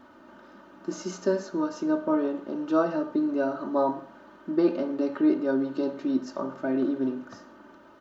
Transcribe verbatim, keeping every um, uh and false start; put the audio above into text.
The sisters, who are Singaporean, enjoy helping their mom bake and decorate their weekend treats on Friday evenings.